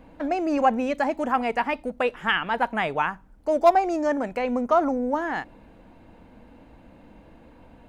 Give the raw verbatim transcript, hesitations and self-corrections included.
มันไม่มีวันนี้จะให้กูทำไงจะให้กูไปหามาจากไหนวะกูก็ไม่มีเงินเหมือนกันมึงก็รู้ว่า